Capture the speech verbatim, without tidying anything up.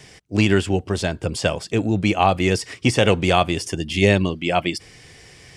leaders will present themselves. It will be obvious. He said it'll be obvious to the G M. It'll be obvious